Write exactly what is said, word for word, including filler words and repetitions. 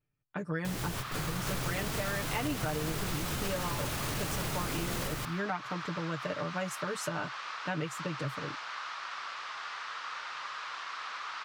a grand, a, a grandparent, anybody who you feel could support you if you're not comfortable with it, or vice versa, that makes a big difference.